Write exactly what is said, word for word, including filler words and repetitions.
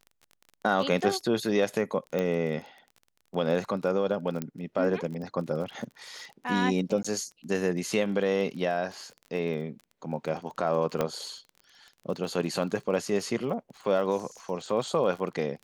Ah, ok, ¿Y tú? entonces tú estudiaste, co- eh, bueno, eres contadora, bueno, mi padre Ujú. también es contador, Ah, y sí. entonces desde diciembre ya has, eh, como que has buscado otros, otros horizontes, por así decirlo. ¿Fue algo forzoso o es porque